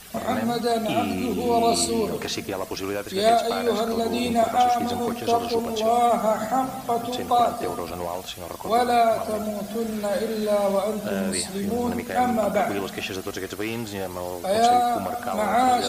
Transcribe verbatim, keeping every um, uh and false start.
I el que sí que hi ha la possibilitat és que aquells pares que vulguin portar els fills en cotxe se les subvencionen. cent quaranta euros anuals, si no recordo. Bé, una mica hem recollit les queixes de tots aquests veïns i amb el Consell Comarcal